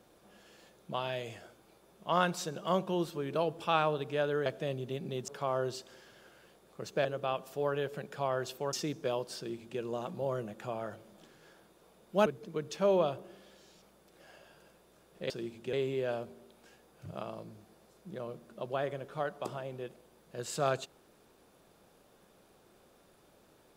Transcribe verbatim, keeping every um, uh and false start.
My aunts and uncles, we'd all pile together. Back then, you didn't need cars. Of course, back in about four different cars, four seat belts, so you could get a lot more in the car. One would, would tow a, so you could get a, uh, um, you know, a wagon, a cart behind it as such.